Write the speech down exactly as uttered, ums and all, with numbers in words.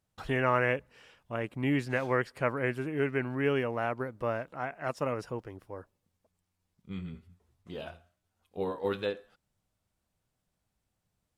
in on it, like news networks cover it. It would have been really elaborate, but I, that's what I was hoping for. Mm-hmm. Yeah. Or, or that